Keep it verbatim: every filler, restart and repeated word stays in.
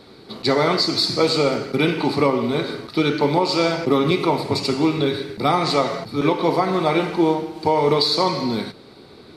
działający w sferze rynków rolnych, który pomoże rolnikom w poszczególnych branżach w lokowaniu na rynku po rozsądnych